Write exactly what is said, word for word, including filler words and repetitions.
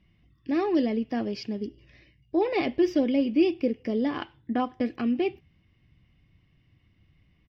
நான் உங்கள் லலிதா வைஷ்ணவி. போன எபிசோடில் இதய கிறுக்கல்ல டாக்டர் அம்பேத்